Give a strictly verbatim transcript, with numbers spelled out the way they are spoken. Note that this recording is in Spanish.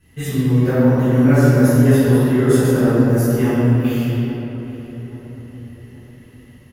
Es un militar continuó en las dinastías posteriores hasta la dinastía Meiji.